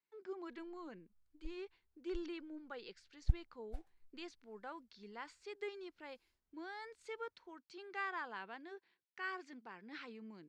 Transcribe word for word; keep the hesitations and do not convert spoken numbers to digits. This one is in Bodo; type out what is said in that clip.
आं गोमोदोंमोन दि दिल्ली मुम्बाइ एक्सप्रेसवेखौ डेशब'र्डआव गिलाससे दैनिफ्राय मोनसेबो थरथिं गारालाबानो कारजों बारनो हायोमोन!